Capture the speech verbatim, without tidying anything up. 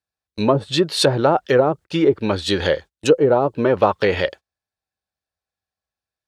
مسجد سہلہ عراق کی ایک مسجد ہے جو عراق میں واقع ہے۔